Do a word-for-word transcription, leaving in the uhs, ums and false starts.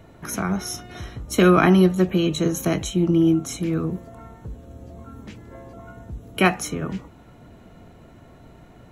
access to any of the pages that you need to get to.